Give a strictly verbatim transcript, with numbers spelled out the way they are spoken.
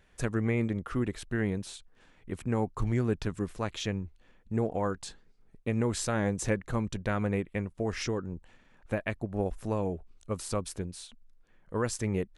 have remained in crude experience if no cumulative reflection, no art, and no science had come to dominate and foreshorten that equable flow of substance, arresting it